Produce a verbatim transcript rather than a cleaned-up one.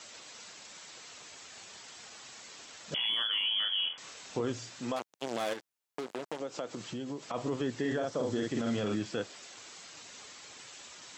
Pois, mas foi bom conversar contigo. Aproveitei e já salvei aqui na minha lista